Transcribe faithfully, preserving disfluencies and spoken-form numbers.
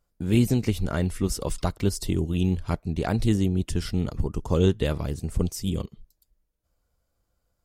Wesentlichen Einfluss auf Douglas' Theorien hatten die antisemitischen Protokolle der Weisen von Zion.